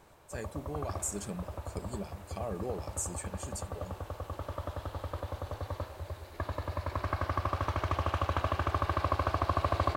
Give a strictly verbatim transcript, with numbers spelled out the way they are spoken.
在杜波瓦茨城可一览卡尔洛瓦茨全市景观。